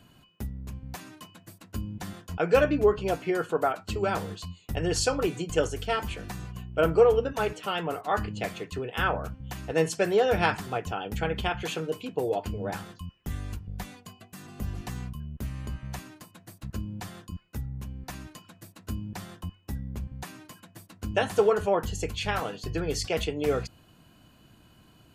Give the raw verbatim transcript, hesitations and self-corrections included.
I'm going to be working up here for about two hours, and there's so many details to capture, but I'm going to limit my time on architecture to an hour, and then spend the other half of my time trying to capture some of the people walking around. That's the wonderful artistic challenge to doing a sketch in New York City.